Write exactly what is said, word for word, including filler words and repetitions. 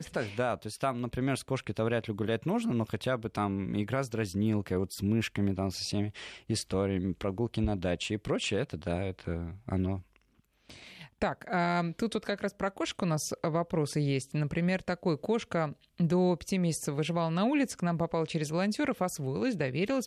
Да, то есть там, например, с кошкой-то вряд ли гулять нужно, но хотя бы там игра с дразнилкой, вот с мышками, там, со всеми историями, прогулки на даче и прочее, это да, это оно. Так, а тут вот как раз про кошек у нас вопросы есть. Например, такой: кошка до пяти месяцев выживала на улице, к нам попала через волонтеров, освоилась, доверилась,